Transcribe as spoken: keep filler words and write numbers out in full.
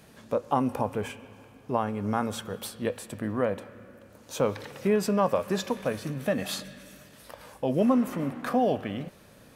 but unpublished, lying in manuscripts yet to be read. So here's another. This took place in Venice. A woman from Colby